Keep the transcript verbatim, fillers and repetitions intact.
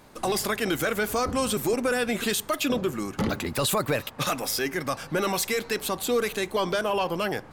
Alles strak in de verf en foutloze voorbereiding, geen spatje op de vloer. Dat klinkt als vakwerk. Ah, dat is zeker. Dat. Mijn maskeertape zat zo recht, hij kwam bijna laten hangen.